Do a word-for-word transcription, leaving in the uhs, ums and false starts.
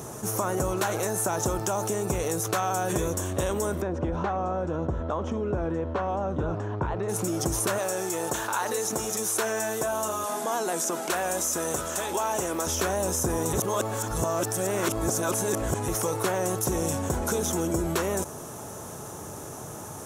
Find your light inside your dark and get inspired. And when things get harder, don't you let it bother. I just need you saying, I just need you saying, my life's a blessing. Why am I stressing? It's more hard thing, it's held to take for granted. Cause when you miss